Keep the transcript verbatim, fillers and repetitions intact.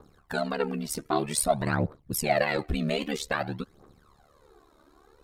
Câmara Municipal de Sobral. O Ceará é o primeiro estado do